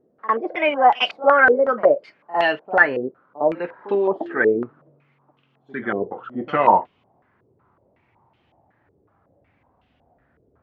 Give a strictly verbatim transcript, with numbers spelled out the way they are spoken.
I'm just going to uh, explore a little bit of playing on the four-string cigar box guitar.